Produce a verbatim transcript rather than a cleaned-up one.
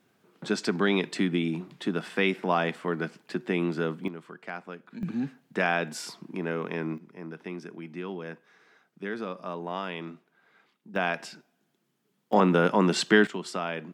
just to bring it to the to the faith life or the to things of, you know, for Catholic mm-hmm. dads, you know, and, and the things that we deal with, there's a, a line that on the on the spiritual side